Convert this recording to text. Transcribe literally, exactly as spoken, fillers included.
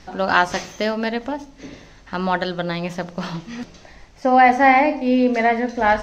आप लोग आ सकते हो मेरे पास, हम मॉडल बनाएंगे सबको। सो so, ऐसा है कि मेरा जो क्लास